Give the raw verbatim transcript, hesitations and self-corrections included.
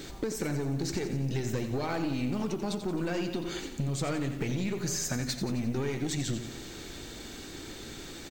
pues transeúntes que les da igual y no, yo paso por un ladito, no saben el peligro que se están exponiendo ellos y sus